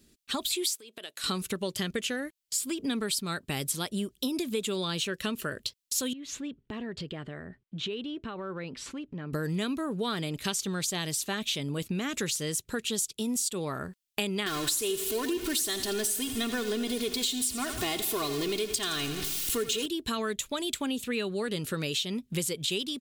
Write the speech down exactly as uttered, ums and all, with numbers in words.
Helps you sleep at a comfortable temperature? Sleep Number smart beds let you individualize your comfort, so you sleep better together. J D Power ranks Sleep Number number one in customer satisfaction with mattresses purchased in-store. And now, save forty percent on the Sleep Number Limited Edition smart bed for a limited time. For J D Power twenty twenty-three award information, visit j d